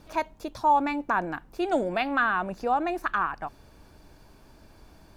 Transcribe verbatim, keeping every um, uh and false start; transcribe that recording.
แค่ที่ท่อแม่งตันอะที่หนูแม่งมามึงคิดว่าแม่งสะอาดหรอ